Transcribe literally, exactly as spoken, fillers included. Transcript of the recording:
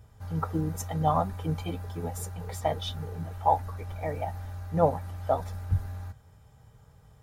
Includes a non-contiguous extension in the Fall Creek area, north of Felton.